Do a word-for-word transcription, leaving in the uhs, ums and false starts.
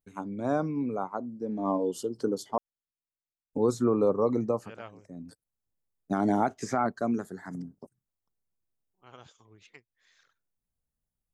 الحمام لحد ما وصلت لاصحابي، وصلوا للراجل ده يا وفتح لي لهوي. تاني. يعني قعدت ساعة كاملة في الحمام. يا لهوي.